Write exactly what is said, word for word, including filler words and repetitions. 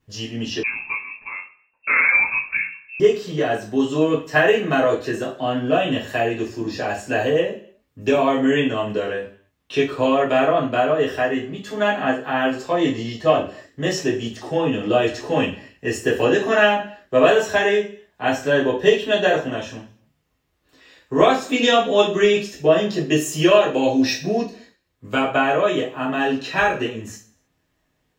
جیبی میشه. یکی از بزرگترین مراکز آنلاین خرید و فروش اسلحه The Armory نام داره که کاربران برای خرید میتونن از ارزهای دیجیتال مثل بیت کوین و لایت کوین استفاده کنن و بعد از خرید اسلحه با پیک میاد در خونشون. راس ویلیام اولبریکت با اینکه بسیار باهوش بود و برای عملکرد این